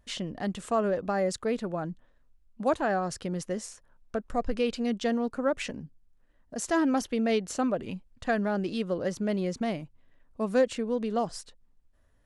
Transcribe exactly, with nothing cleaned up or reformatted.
and to follow it by as great a one. What, I ask him, is this, but propagating a general corruption? A stand must be made somebody, turn round the evil as many as may, or virtue will be lost.